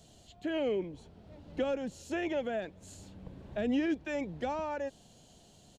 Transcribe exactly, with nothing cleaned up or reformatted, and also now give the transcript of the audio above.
tombs, go to sing events, and you think God is